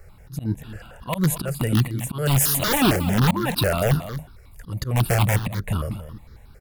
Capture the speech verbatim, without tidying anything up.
and all the stuff that you can find so much of on Tony Fan Book dot com.